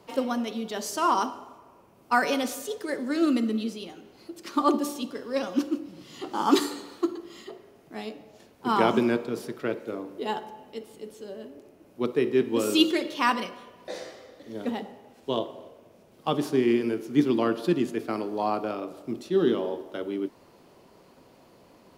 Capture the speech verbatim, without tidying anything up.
the one that you just saw, are in a secret room in the museum. It's called the secret room, um, right? The um, Gabinetto Secreto. Yeah, it's it's a. What they did was secret cabinet. Yeah. Go ahead. Well, obviously, in this, these are large cities. They found a lot of material that we would